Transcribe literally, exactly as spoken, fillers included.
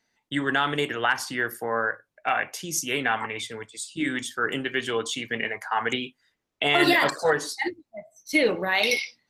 You were nominated last year for a T C A nomination, which is huge for individual achievement in a comedy. And oh, yeah, of course, too, right?